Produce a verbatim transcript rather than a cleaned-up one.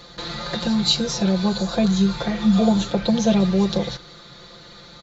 когда учился работал ходил как бомж потом заработал